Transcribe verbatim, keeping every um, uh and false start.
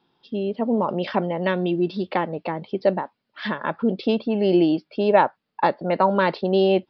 ที่ถ้าคุณหมอมีคำแนะนำมีวิธีการในการที่จะแบบหาพื้นที่ที่ release ที่แบบอาจจะไม่ต้องมาที่นี่